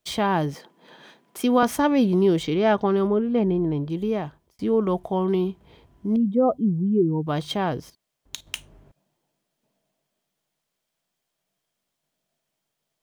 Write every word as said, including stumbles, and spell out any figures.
Charles Tiwa Savage ni òṣèré akọni ọmọ orílẹ̀-èdè Nàìjíríà tí ó lọ kọrin níjọ́ ìwúyè Ọba Charles.